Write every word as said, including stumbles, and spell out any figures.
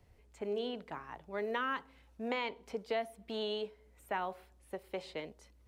to need God. We're not meant to just be self-sufficient.